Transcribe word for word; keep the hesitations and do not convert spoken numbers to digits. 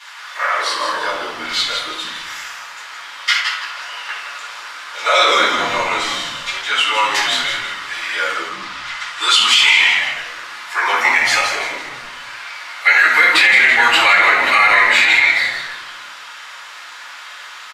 Sorry, I've been listening with you. Another thing we noticed, we just want to use the, uh, this machine for looking at something. When you're quick change, it works like a timing machine.